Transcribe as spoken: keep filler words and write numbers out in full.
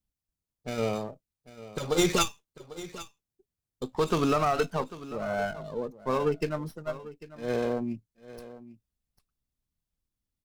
آه. طب ايه طب طب ايه طب الكتب اللي انا قريتها في آه، وقت فراغي كده مثلا. آم،